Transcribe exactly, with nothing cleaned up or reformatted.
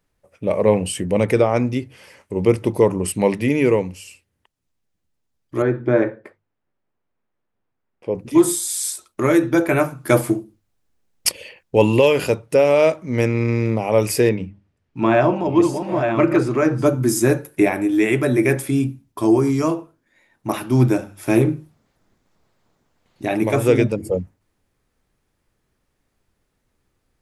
لا راموس، يبقى انا كده عندي روبرتو كارلوس، مالديني، راموس. رايت باك. اتفضل. بص، رايت باك انا هاخد كافو. والله خدتها من على لساني. ما هم بص، بص مركز الرايت باك بالذات يعني اللعيبه اللي جت فيه قويه محدوده، فاهم؟ يعني محدودة كافو. جدا فعلا.